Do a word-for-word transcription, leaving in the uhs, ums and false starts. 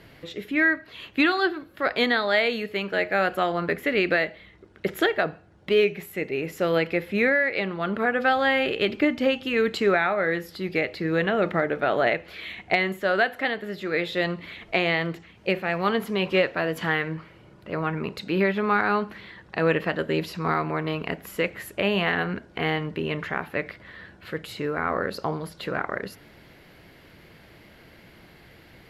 If you're, if you don't live for, in L A, you think like, oh, it's all one big city, but it's like a big city. So like if you're in one part of L A, it could take you two hours to get to another part of L A. And so that's kind of the situation. And if I wanted to make it by the time they wanted me to be here tomorrow, I would have had to leave tomorrow morning at six A M and be in traffic for two hours, almost two hours.